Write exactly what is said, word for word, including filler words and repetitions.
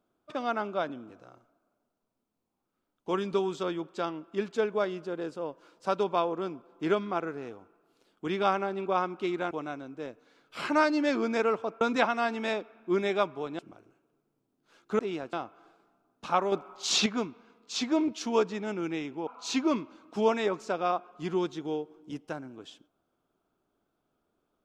평안한 거 아닙니다. 고린도후서 육 장 일 절과 이 절에서 사도 바울은 이런 말을 해요. 우리가 하나님과 함께 일하는 원하는데 하나님의 은혜를 헛. 그런데 하나님의 은혜가 뭐냐 말. 그런데 바로 지금 지금 주어지는 은혜이고 지금 구원의 역사가 이루어지고 있다는 것입니다.